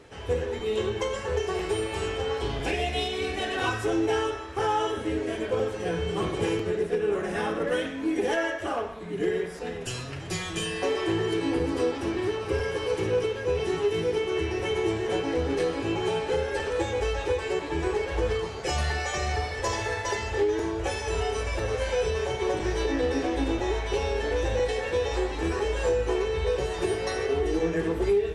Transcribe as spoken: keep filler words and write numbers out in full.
Never forget